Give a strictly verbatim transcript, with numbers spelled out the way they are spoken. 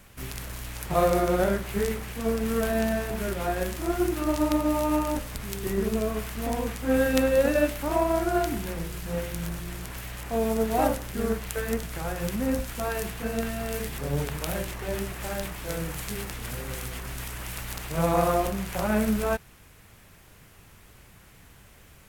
Perfect forever I will not, she looks no fit for anything. Oh, what you think I miss myself, oh, my face I shall keep her. Sometimes I